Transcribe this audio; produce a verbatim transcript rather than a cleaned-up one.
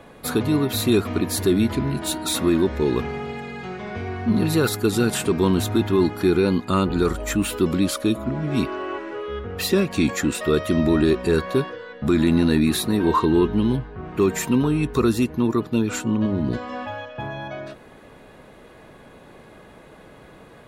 сходило всех представительниц своего пола. Нельзя сказать, чтобы он испытывал к Ирен Адлер чувство близкое к любви. Всякие чувства, а тем более это, были ненавистны его холодному, точному и поразительно уравновешенному уму.